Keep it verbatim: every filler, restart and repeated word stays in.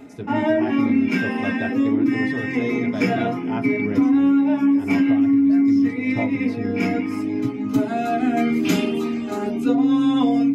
the hacking and stuff like that. They were, they were sort of saying about that after the race, and Ocon, I think, was talking to